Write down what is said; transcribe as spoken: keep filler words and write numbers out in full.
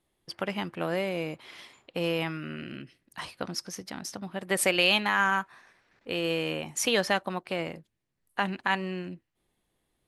por ejemplo, de, em, ay, ¿cómo es que se llama esta mujer? De Selena, eh, sí, o sea, como que han, han,